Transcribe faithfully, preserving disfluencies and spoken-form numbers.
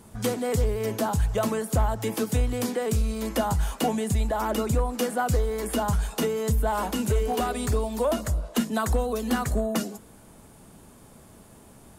Generator, ya me start if you feeling the heater. Mumizinda lo yongeza besa, besa. Nze kuwa bidongo, nako we naku.